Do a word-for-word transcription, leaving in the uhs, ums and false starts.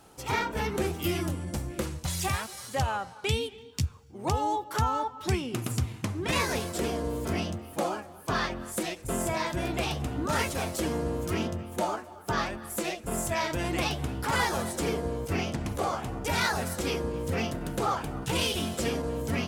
Tapping with you. Tap the beat. Roll call, please. Millie, two, three, four, five, six, seven, eight. Marta, two, three, four, five, six, seven, eight. Carlos, two, three, four. Dallas, two, three, four. Katie, two, three,